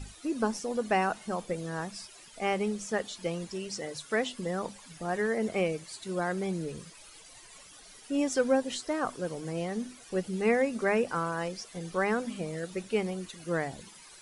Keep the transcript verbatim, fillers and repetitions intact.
He bustled about helping us, adding such dainties as fresh milk, butter, and eggs to our menu. He is a rather stout little man, with merry gray eyes and brown hair beginning to gray.